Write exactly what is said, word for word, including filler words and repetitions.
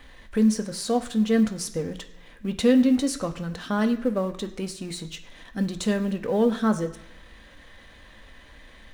Prince of a soft and gentle spirit, returned into Scotland highly provoked at this usage, and determined at all hazards